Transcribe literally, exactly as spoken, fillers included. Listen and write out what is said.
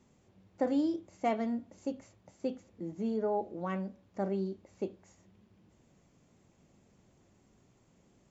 three seven six six zero one three six.